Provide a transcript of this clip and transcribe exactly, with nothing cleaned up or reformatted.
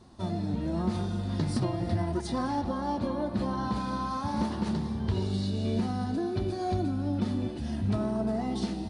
만나면 손이라도 잡아볼까 혹시 아는 단어를 맘에